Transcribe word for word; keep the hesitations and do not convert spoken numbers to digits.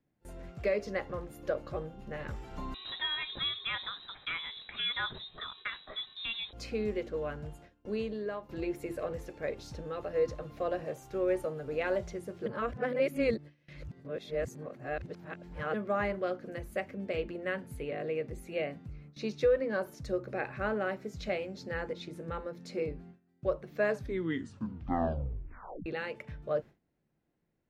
Go to netmoms dot com now. Two little ones. We love Lucy's honest approach to motherhood and follow her stories on the realities of life. And Ryan welcomed their second baby, Nancy, earlier this year. She's joining us to talk about how life has changed now that she's a mum of two. What the first few weeks be like, while